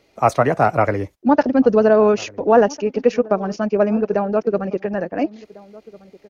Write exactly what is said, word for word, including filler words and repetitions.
استرالیا ته راغلی. ما تقریبا په دوه زره څوارلس کې کرکټ شروع په افغانستان کې، ولې موږ په دوامدار توګه باندې کرکټ نه دا کړی.